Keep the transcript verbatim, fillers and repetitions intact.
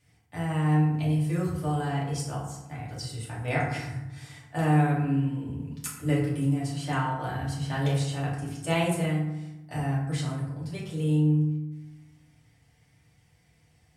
Um, en in veel gevallen is dat, nou ja, dat is dus vaak werk. Um, leuke dingen, sociaal, uh, sociaal leven, sociale activiteiten, uh, persoonlijke ontwikkeling.